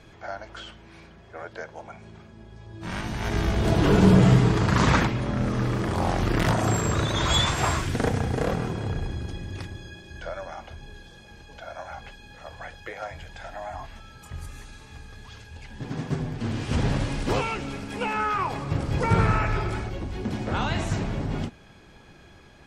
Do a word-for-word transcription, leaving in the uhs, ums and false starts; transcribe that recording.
Panics, you're a dead woman. Turn around. Turn around. I'm right behind you. Turn around. Push now! Run! Alice?